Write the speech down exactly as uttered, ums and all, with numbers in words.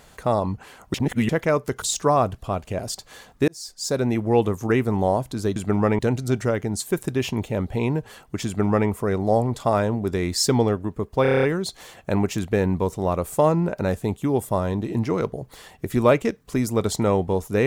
com. Check out the Strahd podcast. This, set in the world of Ravenloft, is a has been running Dungeons and Dragons fifth edition campaign, which has been running for a long time with a similar group of players, and which has been both a lot of fun and I think you will find enjoyable. If you like it, please let us know both there